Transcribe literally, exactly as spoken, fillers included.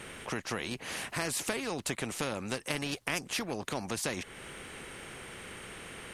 Secretary has failed to confirm that any actual conversation